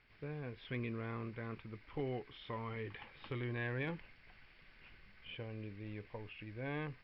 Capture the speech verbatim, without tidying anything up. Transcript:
there, swinging round down to the port side saloon area, showing you the upholstery there.